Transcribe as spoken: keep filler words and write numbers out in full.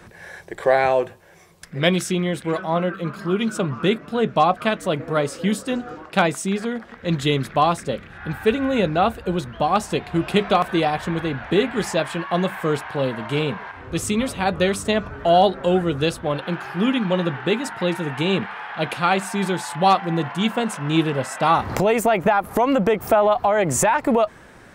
The crowd. Many seniors were honored, including some big play Bobcats like Bryce Houston, Kai Caesar, and James Bostic. And fittingly enough, it was Bostic who kicked off the action with a big reception on the first play of the game. The seniors had their stamp all over this one, including one of the biggest plays of the game, a Kai Caesar swat when the defense needed a stop. Plays like that from the big fella are exactly what